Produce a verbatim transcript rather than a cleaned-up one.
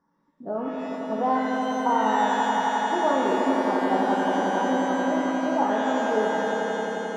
Đúng, thật ra, ờ, cái quan điểm mà học đại học, cái bạn ấy